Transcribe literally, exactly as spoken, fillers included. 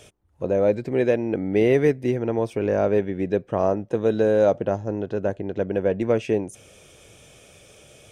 හොඳයි වෛද්‍යතුමනි දැන් මේ වෙද්දී එහෙමනම් ඕස්ට්‍රේලියාවේ විවිධ ප්‍රාන්තවල අපිට අහන්නට දකින්නට ලැබෙන වැඩි වශයෙන්